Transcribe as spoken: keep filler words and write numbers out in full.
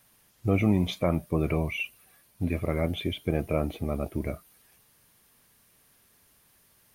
No és un instant poderós de fragàncies penetrants en la natura.